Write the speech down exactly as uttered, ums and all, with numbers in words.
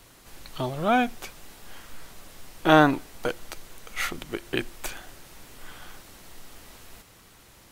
Alright, and that should be it.